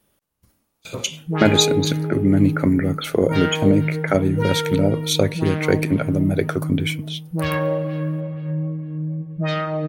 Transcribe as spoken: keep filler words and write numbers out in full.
Such medicines include many common drugs for allogenic, cardiovascular, psychiatric, and other medical conditions.